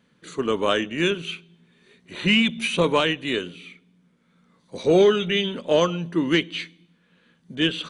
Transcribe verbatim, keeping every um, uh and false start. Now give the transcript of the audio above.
full of ideas, heaps of ideas, holding on to which this